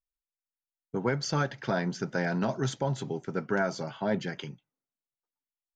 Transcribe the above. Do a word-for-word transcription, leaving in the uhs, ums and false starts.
The website claims that they are not responsible for the browser hijacking.